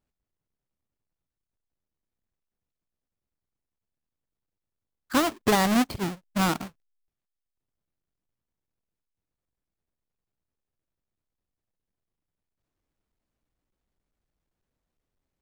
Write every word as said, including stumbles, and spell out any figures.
हाँ प्लैनेट ही, हाँ